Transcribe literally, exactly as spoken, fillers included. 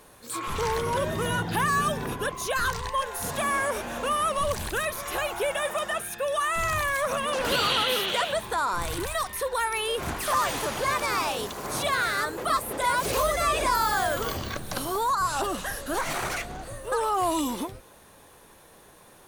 Oh, help! The jam monster! Oh, it's taking over the square! Step aside! Not to worry! Time for Plan A! Jam Buster Tornado! Oh.